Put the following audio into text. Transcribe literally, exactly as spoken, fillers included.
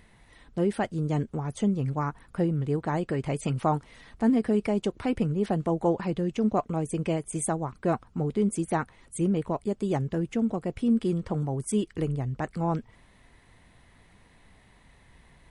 女發言人華春瑩話：佢唔了解具體情況，但係佢繼續批評呢份報告係對中國內政嘅指手畫腳、無端指責，指美國一啲人對中國嘅偏見同無知令人不安。